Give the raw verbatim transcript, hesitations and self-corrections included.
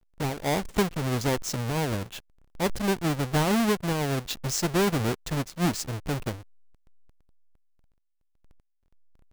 while all thinking results in knowledge, ultimately the value of knowledge is subordinate to its use in thinking.